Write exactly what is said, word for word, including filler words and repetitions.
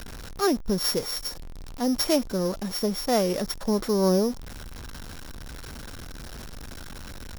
I persist, and tinkle, as they say at Port Royal.